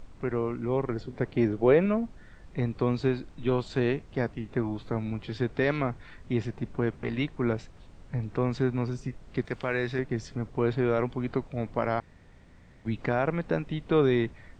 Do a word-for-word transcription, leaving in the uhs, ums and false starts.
pero luego resulta que es bueno. Entonces yo sé que a ti te gusta mucho ese tema y ese tipo de películas. Entonces no sé si, ¿qué te parece? Que si me puedes ayudar un poquito como para ubicarme tantito de